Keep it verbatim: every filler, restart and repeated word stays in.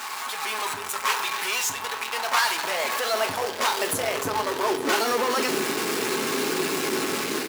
Feeling like whole pop and tags. I'm on the road, not on the road like a